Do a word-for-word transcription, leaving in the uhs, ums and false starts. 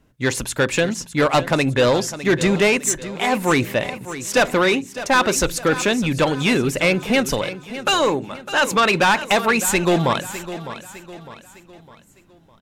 Your subscriptions, your upcoming bills, your due dates, everything. Step three, tap a subscription you don't use and cancel it. Boom! That's money back every single month.